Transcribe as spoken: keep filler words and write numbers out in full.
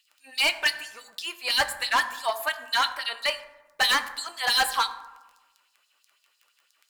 मैं प्रतियोगी ਵਿਆਜ ਦਰਾਂ ਦੀ ਆਫਰ ਨਾ ਕਰਨ ਲਈ ਬੈਂਕ ਤੋਂ ਨਾਰਾਜ਼ ਹਾਂ।